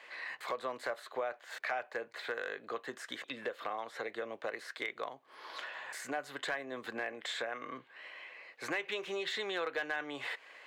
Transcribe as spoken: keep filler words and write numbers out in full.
wchodząca w skład katedr gotyckich Ile-de-France, regionu paryskiego, z nadzwyczajnym wnętrzem, z najpiękniejszymi organami